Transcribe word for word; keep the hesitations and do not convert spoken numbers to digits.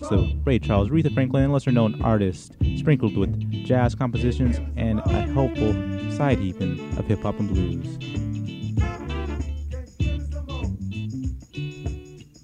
of Ray Charles, Aretha Franklin, and lesser-known artists, sprinkled with jazz compositions and a helpful side heaping of hip-hop and blues.